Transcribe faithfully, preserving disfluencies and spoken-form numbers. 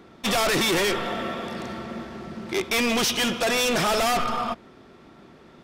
जा रही है कि इन मुश्किल तरीन हालात